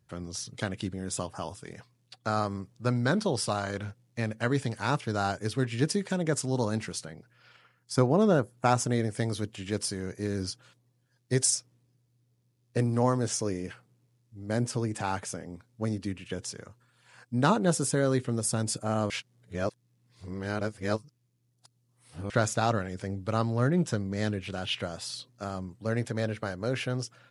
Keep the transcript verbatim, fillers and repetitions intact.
and kind of keeping yourself healthy. Um, the mental side and everything after that is where jiu-jitsu kind of gets a little interesting. So one of the fascinating things with jiu-jitsu is it's enormously mentally taxing when you do jiu-jitsu. Not necessarily from the sense of yep, mad, yep, stressed out or anything, but I'm learning to manage that stress, um, learning to manage my emotions,